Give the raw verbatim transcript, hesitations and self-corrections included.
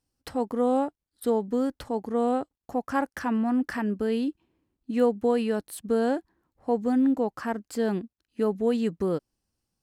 थग्र जबोथग्र खखारखामनखानबै यबयत्सबो हबोनगखारदजों यबयिबो।